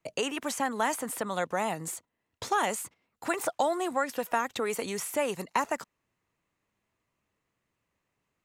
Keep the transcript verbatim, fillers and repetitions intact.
eighty percent less than similar brands. Plus, Quince only works with factories that use safe and ethical